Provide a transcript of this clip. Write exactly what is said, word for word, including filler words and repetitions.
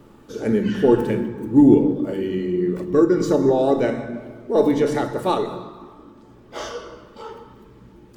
An important rule, a, a burdensome law that, well, we just have to follow.